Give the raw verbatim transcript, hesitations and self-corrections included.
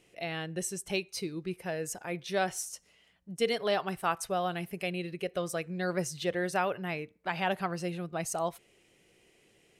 And this is take two because I just didn't lay out my thoughts well. And I think I needed to get those like nervous jitters out. And I, I had a conversation with myself.